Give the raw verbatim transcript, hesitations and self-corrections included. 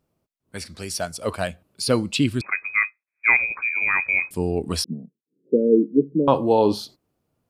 Makes complete sense. Okay. So Chief for So Smart was